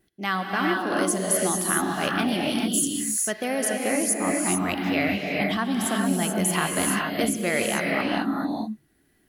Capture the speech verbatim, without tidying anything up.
Now, Bountiful isn't a small town by any means, but there is a very small crime right here, and having something like this happen is very abnormal.